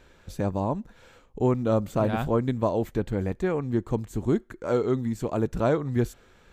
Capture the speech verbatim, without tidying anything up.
sehr warm. Und ähm, seine ja. Freundin war auf der Toilette und wir kommen zurück, äh, irgendwie so alle drei und wir